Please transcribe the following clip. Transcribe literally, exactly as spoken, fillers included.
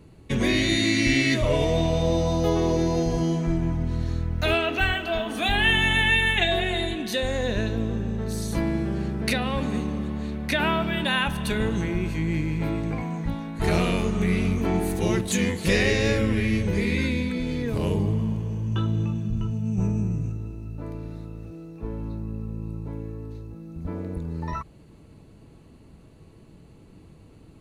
Behold, a band of angels coming, coming after me, coming for to carry me home.